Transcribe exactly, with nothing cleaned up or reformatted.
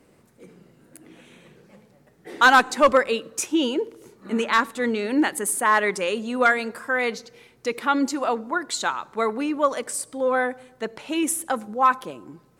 On October eighteenth, in the afternoon, that's a Saturday, you are encouraged to come to a workshop where we will explore the pace of walking